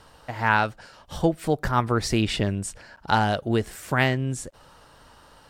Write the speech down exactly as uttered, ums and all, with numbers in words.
have hopeful conversations uh, with friends